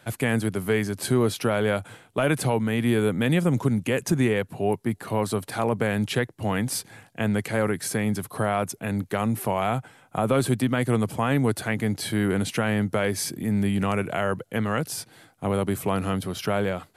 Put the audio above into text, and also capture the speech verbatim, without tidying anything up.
Afghans with a visa to Australia later told media that many of them couldn't get to the airport because of Taliban checkpoints and the chaotic scenes of crowds and gunfire. Uh, those who did make it on the plane were taken to an Australian base in the United Arab Emirates, uh, where they'll be flown home to Australia.